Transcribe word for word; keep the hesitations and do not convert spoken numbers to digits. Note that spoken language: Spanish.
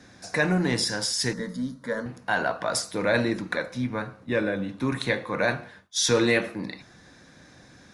Las canonesas se dedican a la pastoral educativa y a la liturgia coral solemne.